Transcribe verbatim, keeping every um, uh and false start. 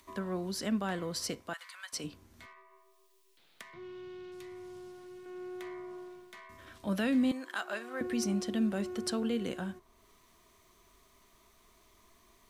The rules and bylaws set by the committee. Although men are overrepresented in both the Taulelea